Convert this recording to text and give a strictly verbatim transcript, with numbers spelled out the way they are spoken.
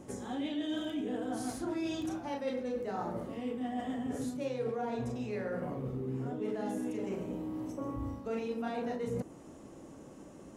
Hallelujah. Sweet heavenly dove. Amen. Stay right here with us today. Going to invite at this